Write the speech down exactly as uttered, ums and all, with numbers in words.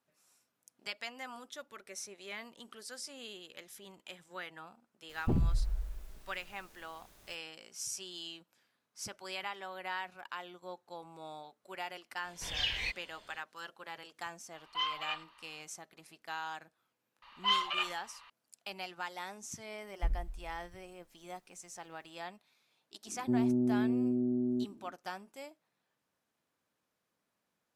Depende mucho porque si bien, incluso si el fin es bueno, digamos, por ejemplo, eh, si se pudiera lograr algo como curar el cáncer, pero para poder curar el cáncer tuvieran que sacrificar mil vidas, en el balance de la cantidad de vidas que se salvarían, y quizás no es tan importante,